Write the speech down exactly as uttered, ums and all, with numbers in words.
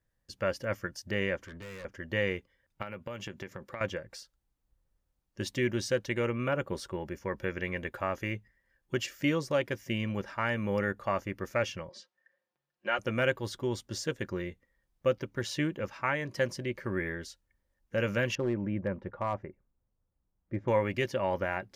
his best efforts day after day after day on a bunch of different projects. This dude was set to go to medical school before pivoting into coffee, which feels like a theme with high-motor coffee professionals. Not the medical school specifically, but the pursuit of high-intensity careers that eventually lead them to coffee. Before we get to all that,